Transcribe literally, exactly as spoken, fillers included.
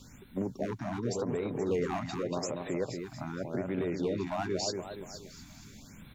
alternamos também o layout da nossa feira, né, privilegiando vários